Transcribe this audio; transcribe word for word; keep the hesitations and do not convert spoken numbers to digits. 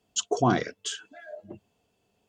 quiet